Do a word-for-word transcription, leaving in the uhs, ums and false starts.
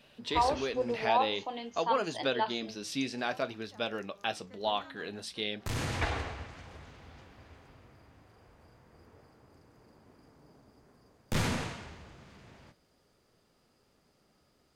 Jason Witten had a uh, one of his better games this season. I thought he was better in, as a blocker in this game.